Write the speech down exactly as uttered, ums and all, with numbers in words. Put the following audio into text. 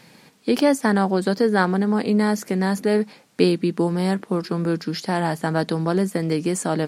یکی از تناقضات زمان ما این است که نسل بیبی بومر پر جنب و جوش‌تر هستند و دنبال زندگی سالم